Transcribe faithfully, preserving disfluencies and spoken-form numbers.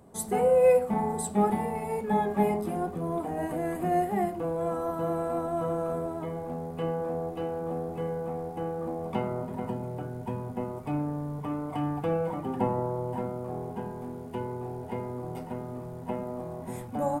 Στίχος μπορεί να είναι και από αίμα.